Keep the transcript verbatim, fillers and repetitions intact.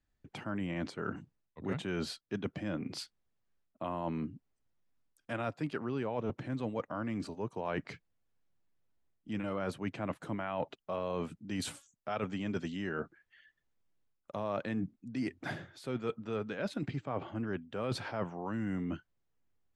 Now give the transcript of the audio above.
attorney answer, okay. which is it depends. Um, and I think it really all depends on what earnings look like, you know, as we kind of come out of these, out of the end of the year. Uh, and the, so the, the, the S and P five hundred does have room